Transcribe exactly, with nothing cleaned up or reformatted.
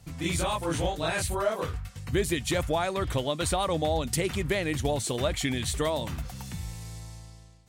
These offers won't last forever. Visit Jeff Weiler Columbus Auto Mall and take advantage while selection is strong.